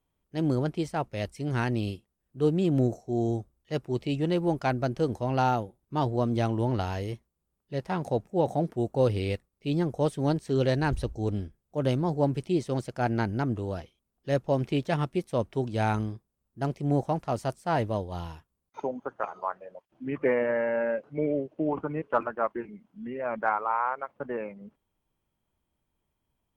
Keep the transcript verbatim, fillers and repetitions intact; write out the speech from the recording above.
ในมื้อวันที่ยี่สิบแปดสิงหาคมนี้โดยมีหมู่ครูและผู้ที่อยู่ในวงการบันเทิงของลาวมาร่วมอย่างหลวงหลายและทางครอบครัวของผู้ก่อเหตุที่ยังขอสงวนชื่อและนามสกุลก็ได้มาร่วมพิธีสงฆ์การนั้นนำด้วยและพร้อมที่จะรับผิดชอบทุกอย่างดังที่หมู่ของเฒ่าสัดซ้ายเว้าว่าสงฆ์การวันนี้เนาะมีแต่หมู่ครูสนิทกันแล้วก็เป็นมีดารานักแสดง